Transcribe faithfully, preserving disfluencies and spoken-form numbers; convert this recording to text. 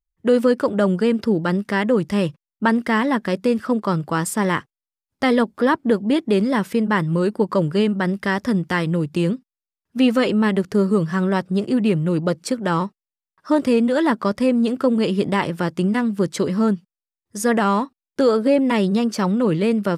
Đối với cộng đồng game thủ bắn cá đổi thẻ, bắn cá là cái tên không còn quá xa lạ. Tài Lộc Club được biết đến là phiên bản mới của cổng game bắn cá thần tài nổi tiếng. Vì vậy mà được thừa hưởng hàng loạt những ưu điểm nổi bật trước đó. Hơn thế nữa là có thêm những công nghệ hiện đại và tính năng vượt trội hơn. Do đó, tựa game này nhanh chóng nổi lên và